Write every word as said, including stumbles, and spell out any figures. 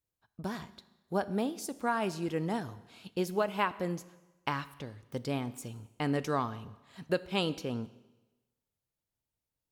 But what may surprise you to know is what happens after the dancing and the drawing, the painting